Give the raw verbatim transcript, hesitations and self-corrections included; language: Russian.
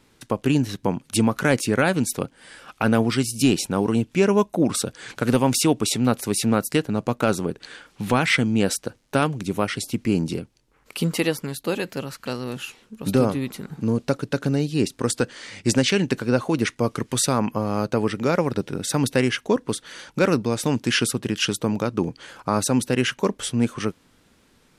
По принципам демократии и равенства она уже здесь, на уровне первого курса, когда вам всего по семнадцать-восемнадцать лет, она показывает ваше место там, где ваша стипендия. Какие интересные истории ты рассказываешь, просто да, удивительно. Ну так, так она и есть. Просто изначально ты, когда ходишь по корпусам а, того же Гарварда, ты, самый старейший корпус, Гарвард был основан в тысяча шестьсот тридцать шестом году, а самый старейший корпус, у них уже